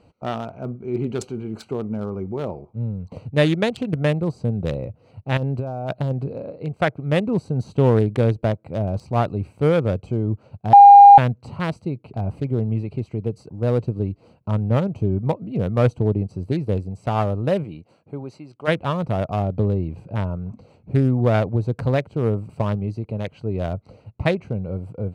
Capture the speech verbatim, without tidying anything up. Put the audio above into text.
Uh, he just did it extraordinarily well. Mm. Now, you mentioned Mendelssohn there, and uh, and uh, in fact, Mendelssohn's story goes back uh, slightly further to a fantastic uh, figure in music history that's relatively unknown to mo- you know most audiences these days, in Sarah Levy, who was his great aunt, I, I believe, um, who uh, was a collector of fine music and actually a patron of, of